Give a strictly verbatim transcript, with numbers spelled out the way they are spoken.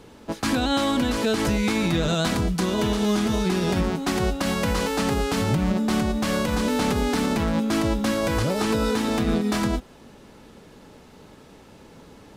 Kau nekatia dono ye